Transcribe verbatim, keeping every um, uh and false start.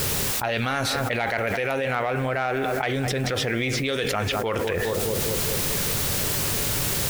Además, en la carretera de Navalmoral hay un centro servicio de transportes.